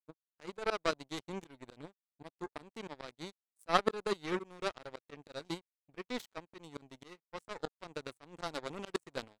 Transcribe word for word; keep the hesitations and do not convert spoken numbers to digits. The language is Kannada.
ಹೈದರಾಬಾದಿಗೆ ಹಿಂದಿರುಗಿದನು ಮತ್ತು ಅಂತಿಮವಾಗಿ ಸಾವಿರದ ಏಳುನೂರ ಅರವತ್ತೆಂಟರಲ್ಲಿ ಬ್ರಿಟಿಷ್ ಕಂಪನಿಯೊಂದಿಗೆ ಹೊಸ ಒಪ್ಪಂದದ ಸಂಧಾನವನ್ನು ನಡೆಸಿದನು.